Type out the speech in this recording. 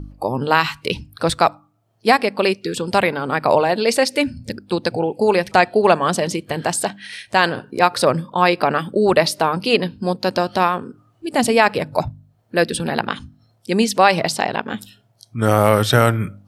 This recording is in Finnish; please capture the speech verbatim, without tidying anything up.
jääkiekkoon lähti? Koska jääkiekko liittyy sun tarinaan aika oleellisesti. Te tuutte kuulijat tai kuulemaan sen sitten tässä tämän jakson aikana uudestaankin. Mutta tota, miten se jääkiekko löytyi sun elämään? Ja missä vaiheessa elämää? No se on